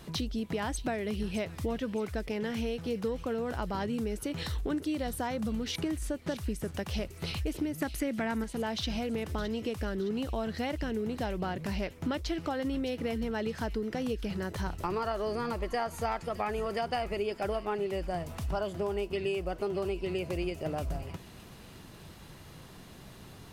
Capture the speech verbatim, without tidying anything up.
ची की प्यास बढ़ रही है। वाटर बोर्ड का कहना है कि दो करोड़ आबादी में से उनकी रसाई बमुश्किल सत्तर फीसद तक है। इसमें सबसे बड़ा मसला शहर में पानी के कानूनी और गैर कानूनी कारोबार का है। मच्छर कॉलोनी में एक रहने वाली खातून का ये कहना था। हमारा रोजाना पचास साठ का पानी हो जाता है, फिर ये कड़वा पानी लेता है फर्श धोने के लिए, बर्तन धोने के लिए, फिर ये चलाता है।